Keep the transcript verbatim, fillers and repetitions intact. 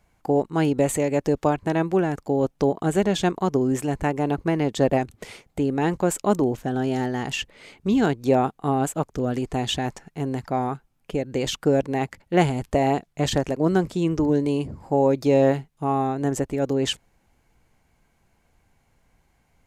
Mai beszélgető partnerem Bulátko Otto, az er es em adóüzletágának menedzsere. Témánk az adófelajánlás. Mi adja az aktualitását ennek a kérdéskörnek? Lehet-e esetleg onnan kiindulni, hogy a Nemzeti Adó és